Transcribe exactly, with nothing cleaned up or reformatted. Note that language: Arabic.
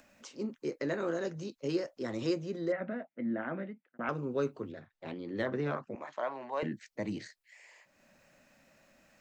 اللي أنا باقولها لك دي هي يعني هي دي اللعبة اللي عملت ألعاب الموبايل كلها، يعني اللعبة دي هي رقم واحد في ألعاب الموبايل في التاريخ.